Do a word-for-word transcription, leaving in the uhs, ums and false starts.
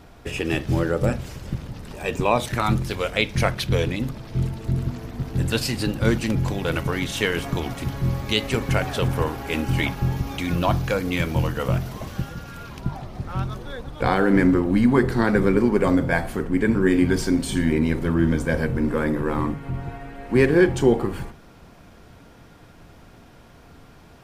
Net Mooi River. At last count, there were eight trucks burning. And this is an urgent call and a very serious call to get your trucks off for N three. Do not go near Mooi River. I remember we were kind of a little bit on the back foot. We didn't really listen to any of the rumors that had been going around. We had heard talk of